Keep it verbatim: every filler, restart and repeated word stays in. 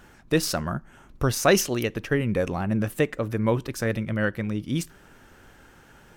This summer, precisely at the trading deadline in the thick of the most exciting American League East,